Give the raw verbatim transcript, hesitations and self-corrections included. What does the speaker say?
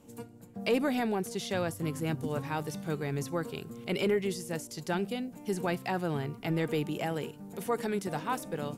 Abraham wants to show us an example of how this program is working and introduces us to Duncan, his wife Evelyn, and their baby Ellie. Before coming to the hospital,